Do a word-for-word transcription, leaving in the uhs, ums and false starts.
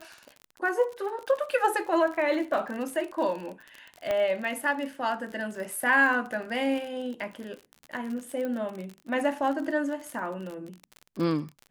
quase tudo, tudo que você colocar ele toca, não sei como. É, mas sabe flauta transversal também? Aquele... Ah, eu não sei o nome. Mas é flauta transversal o nome. Hum.